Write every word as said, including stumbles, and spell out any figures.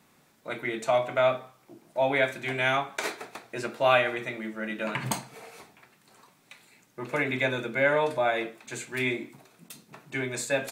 like we had talked about. All we have to do now is apply everything we've already done. We're putting together the barrel by just redoing the steps